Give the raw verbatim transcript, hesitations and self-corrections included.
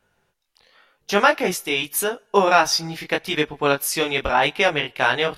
Jamaica Estates ora ha significative popolazioni ebraiche americane ortodosse.